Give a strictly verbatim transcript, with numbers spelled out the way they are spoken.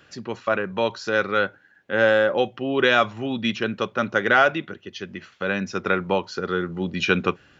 si può fare boxer eh, oppure a V di centottanta gradi, perché c'è differenza tra il boxer e il V di centottanta